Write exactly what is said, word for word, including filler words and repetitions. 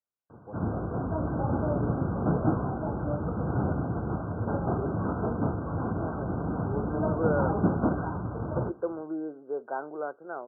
প্রত্যেকটা মুভির যে গানগুলো আছে না